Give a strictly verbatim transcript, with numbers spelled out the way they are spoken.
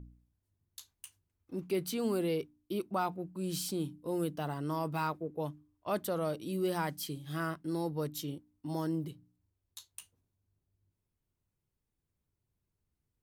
Nkechi nwere ikpo akwụkwọ isii o nwetara n'ọba akwụkwọ ọ chọrọ iweghachi ha n'ụbọchị Mọnde.